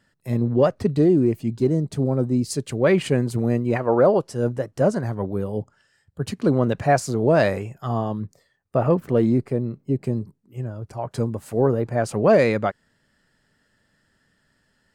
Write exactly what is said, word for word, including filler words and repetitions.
and what to do if you get into one of these situations when you have a relative that doesn't have a will, particularly one that passes away. Um, but hopefully you can, you can, you know, talk to them before they pass away about